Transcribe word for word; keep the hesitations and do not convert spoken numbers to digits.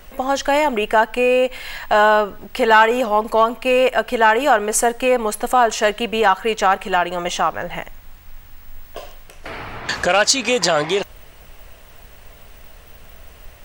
पहुंच गए। अमेरिका के खिलाड़ी, हांगकांग के खिलाड़ी और मिस्र के मुस्तफ़ा अल शर्की भी आखिरी चार खिलाड़ियों में शामिल हैं। कराची के जहांगीर